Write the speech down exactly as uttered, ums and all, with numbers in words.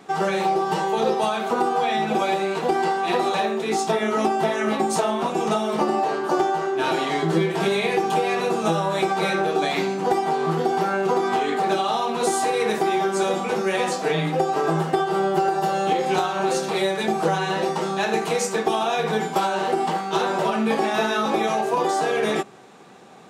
Pray for the boy from went away and left his dear old parents all alone. Now you could hear the cattle lowing in the lane. You could almost see the fields of bluegrass green. You could almost hear them cry and they kissed the boy goodbye. I wonder how the old folks heard it.